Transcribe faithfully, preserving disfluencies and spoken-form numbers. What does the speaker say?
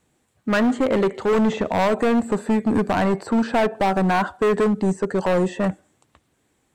Manche elektronische Orgeln verfügen über eine zuschaltbare Nachbildung dieser Geräusche.